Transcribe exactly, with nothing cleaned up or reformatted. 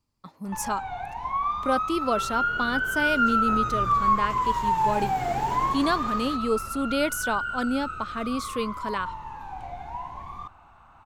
हुन्छ, प्रति वर्ष पाँच सय मिलिमिटरभन्दा केही बढी, किनभने यो सुडेट्स र अन्य पाहाडी शृङ्खला